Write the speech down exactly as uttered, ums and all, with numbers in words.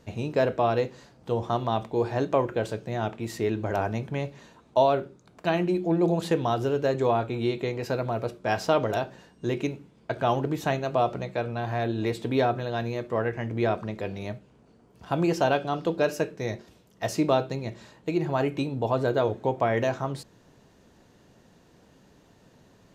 नहीं कर पा रहे तो हम आपको हेल्प आउट कर सकते हैं आपकी सेल बढ़ाने में। और काइंडली उन लोगों से माजरत है जो आके ये कहेंगे सर हमारे पास पैसा बढ़ा लेकिन अकाउंट भी साइन अप आपने करना है, लिस्ट भी आपने लगानी है, प्रोडक्ट हंट भी आपने करनी है। हम ये सारा काम तो कर सकते हैं, ऐसी बात नहीं है, लेकिन हमारी टीम बहुत ज़्यादा ऑक्यूपाइड है। हम